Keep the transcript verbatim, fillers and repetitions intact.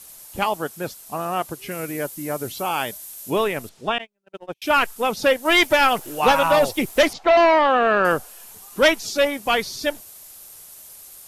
Calvert missed on an opportunity at the other side. Williams, Lang in the middle, a shot, glove save, rebound. Wow. Lewandowski, they score! Great save by Simpson.